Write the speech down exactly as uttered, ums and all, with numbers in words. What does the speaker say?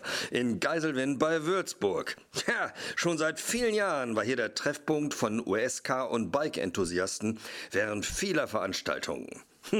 in Geiselwind bei Würzburg. Ja, schon seit vielen Jahren war hier der Treffpunkt von U S Car- und Bike-Enthusiasten während vieler Veranstaltungen.